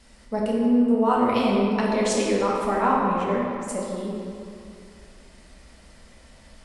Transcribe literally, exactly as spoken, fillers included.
"Reckoning the water in, I dare say you're not far out, Major," said he.